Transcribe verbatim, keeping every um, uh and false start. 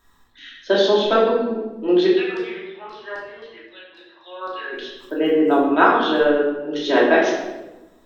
Ça change pas beaucoup. Donc j'ai pas connu les grandes flatteries des boîtes de prod, heu, qui prenaient d'énormes marges, heu, donc je dirais pas que